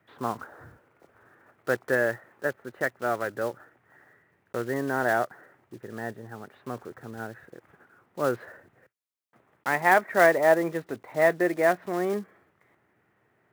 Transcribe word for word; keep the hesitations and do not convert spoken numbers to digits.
smoke. But uh, that's the check valve I built. Goes in, not out. You can imagine how much smoke would come out if it was. I have tried adding just a tad bit of gasoline